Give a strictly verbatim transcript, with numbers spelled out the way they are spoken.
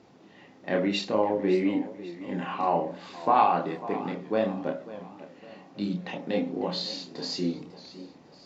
Every stall varied in how far their picnic went, but the technique was the same.